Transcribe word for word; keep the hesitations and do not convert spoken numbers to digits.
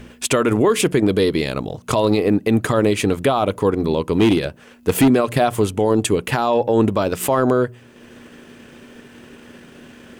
started worshiping the baby animal, calling it an incarnation of God, according to local media. The female calf was born to a cow owned by the farmer.